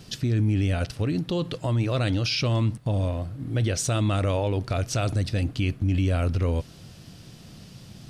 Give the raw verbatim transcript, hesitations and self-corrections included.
fél milliárd forintot, ami arányosan a megye számára allokált száznegyvenkét milliárdra